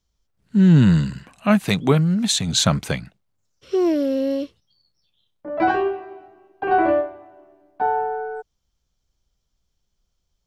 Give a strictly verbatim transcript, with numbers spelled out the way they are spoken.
Hmm, I think we're missing something. Hmm.